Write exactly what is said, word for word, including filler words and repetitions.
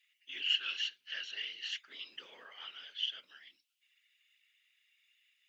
useless as a screen door on a submarine.